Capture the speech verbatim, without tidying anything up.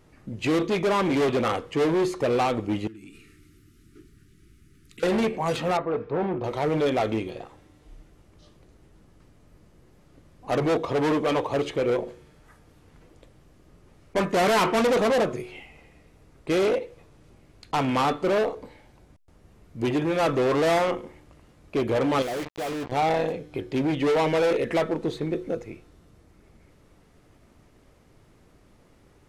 જ્યોતિગ્રામ યોજના ચોવીસ કલાક વીજળી, એની પાછળ આપણે ધૂમ ધકાવીને લાગી ગયા. અરબો ખરબો રૂપિયાનો ખર્ચ કર્યો, પણ ત્યારે આપણને તો ખબર હતી કે આ માત્ર વીજળીના દોરડા કે ઘરમાં લાઈટ ચાલુ થાય કે ટીવી જોવા મળે એટલા પૂરતું સીમિત નથી.